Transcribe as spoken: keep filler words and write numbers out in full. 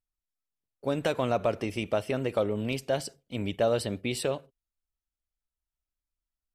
Cuenta con la participación de columnistas invitados en piso